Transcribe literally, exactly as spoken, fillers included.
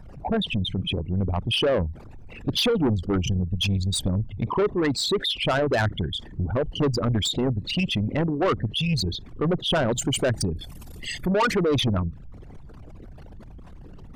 Questions from children about the show. The children's version of the Jesus film incorporates six child actors who help kids understand the teaching and work of Jesus from a child's perspective. For more information on